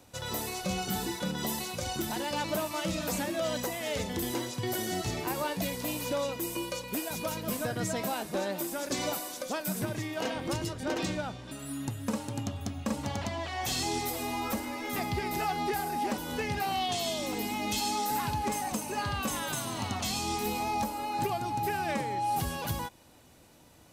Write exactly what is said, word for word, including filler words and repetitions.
Para la broma y un saludo, aguante el quinto. Y las manos quinto no sé cuánto, eh. Manos arriba, manos arriba, las manos arriba. Desde el norte argentino. Aquí está. Con ustedes.